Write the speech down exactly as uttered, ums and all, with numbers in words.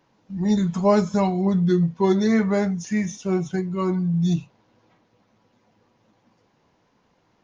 mille trois cents route de Poney, vingt-six, cent cinquante Die